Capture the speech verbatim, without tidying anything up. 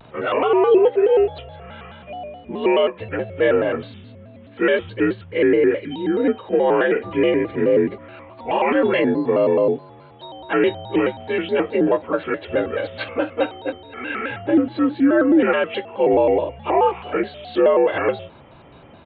Look at this. This is a unicorn dated on a rainbow. I mean, like, there's nothing more perfect than this. And since you're magical, oh, I so as